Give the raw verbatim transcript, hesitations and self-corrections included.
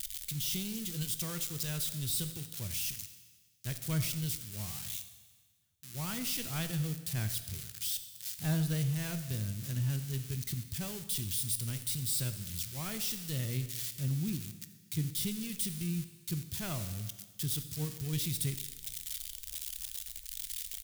can change, and it starts with asking a simple question. That question is why? Why should Idaho taxpayers, as they have been and have they've been compelled to since the nineteen seventies, why should they and we continue to be compelled to support Boise State